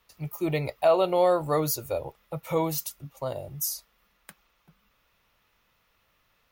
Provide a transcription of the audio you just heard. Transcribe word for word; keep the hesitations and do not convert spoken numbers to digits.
including Eleanor Roosevelt, opposed the plans.